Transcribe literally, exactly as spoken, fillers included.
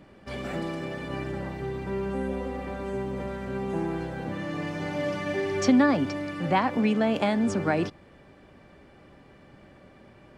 Tonight, that relay ends right here.